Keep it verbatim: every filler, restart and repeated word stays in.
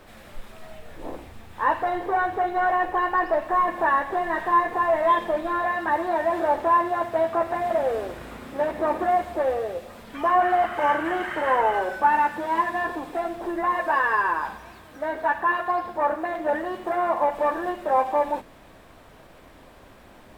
Atención, señoras amas de casa, aquí en la casa de la señora María del Rosario Teco Pérez les ofrece mole por litro para que haga sus enchiladas. Le sacamos por medio litro o por litro como